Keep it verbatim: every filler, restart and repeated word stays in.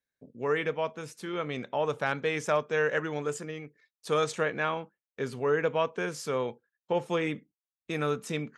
worried about this too. I mean, all the fan base out there, everyone listening to us right now is worried about this. So hopefully, you know, the team